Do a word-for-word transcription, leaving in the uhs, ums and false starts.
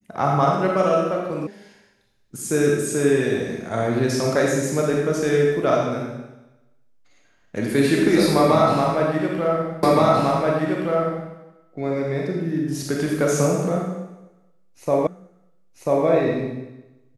Armado, preparado pra quando você, você, a injeção caísse em cima dele pra ser curado, né? Ele fez tipo isso, uma, ma- uma Exatamente. armadilha pra, uma, ma- uma armadilha pra, com um elemento de, de especificação pra salvar, salvar ele.